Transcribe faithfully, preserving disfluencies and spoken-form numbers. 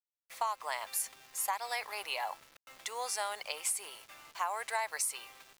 fog lamps, satellite radio, dual zone A C, power driver seat,